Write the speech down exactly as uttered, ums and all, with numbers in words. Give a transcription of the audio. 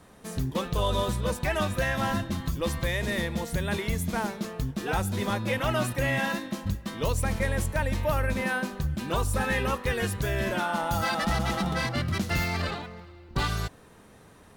Con todos los que nos deban, los tenemos en la lista. Lástima que no nos crean, Los Ángeles, California, no sabe lo que le espera.